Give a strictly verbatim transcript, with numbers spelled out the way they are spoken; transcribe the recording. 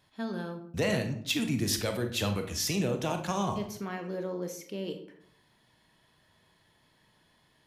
Hello. Then Judy discovered Chumba Casino dot com. It's my little escape.